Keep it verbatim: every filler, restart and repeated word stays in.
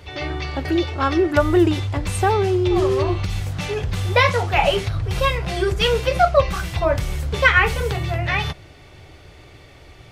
Tapi Mami belum beli. I'm sorry. Oh. That's okay. We can use invisible popcorn. We can I can picture it. I